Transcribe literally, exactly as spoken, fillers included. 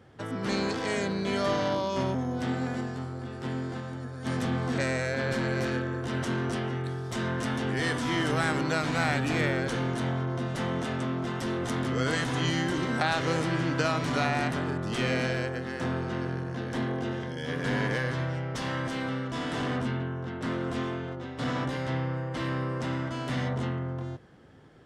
Me in your head. If you haven't done that yet, well, if you haven't done that yet,